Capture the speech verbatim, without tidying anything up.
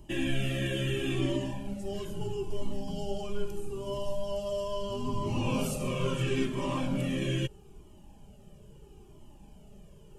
Господи, помилуй.